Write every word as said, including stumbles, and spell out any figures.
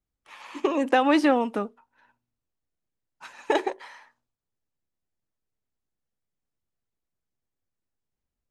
Tamo junto.